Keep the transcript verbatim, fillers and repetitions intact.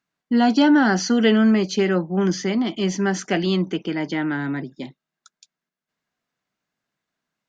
La llama azul en un mechero Bunsen es más caliente que la llama amarilla.